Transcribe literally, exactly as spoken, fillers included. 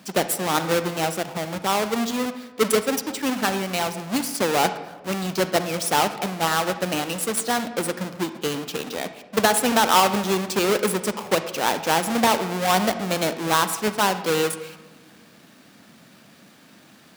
to get salon-worthy nails at home with Olive and June, the difference between how your nails used to look when you did them yourself and now with the Mani system is a complete game changer. The best thing about Olive and June too is it's a quick dry. It dries in about one minute, lasts for five days,